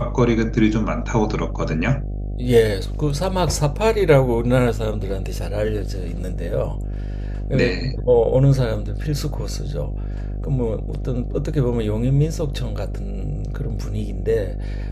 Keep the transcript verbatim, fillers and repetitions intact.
거리들이 좀 많다고 들었거든요. 예, 그 사막 사파리라고 우리나라 사람들한테 잘 알려져 있는데요. 네. 뭐 오는 사람들 필수 코스죠. 그 뭐 어떤 어떻게 보면 용인민속촌 같은 그런 분위기인데